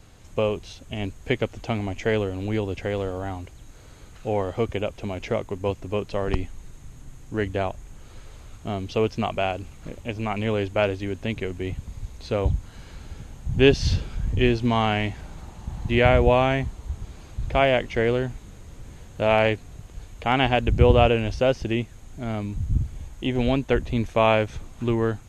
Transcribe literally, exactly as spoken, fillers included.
boats and pick up the tongue of my trailer and wheel the trailer around, or hook it up to my truck with both the boats already rigged out. Um, so it's not bad. It's not nearly as bad as you would think it would be. So this is my D I Y kayak trailer that I kind of had to build out of necessity. Um, even one thirteen five lure